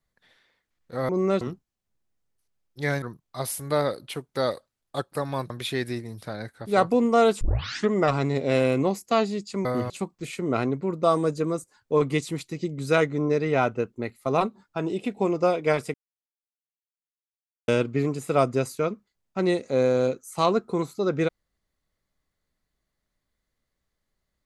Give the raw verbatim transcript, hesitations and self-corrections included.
Ya bunlar Hı? yani aslında çok da akla mantıklı bir şey değil internet kafe. Ya bunları çok düşünme hani e, nostalji için Aa, çok düşünme. Hani burada amacımız o geçmişteki güzel günleri yad etmek falan. Hani iki konuda gerçekten birincisi radyasyon. Hani e, sağlık konusunda da bir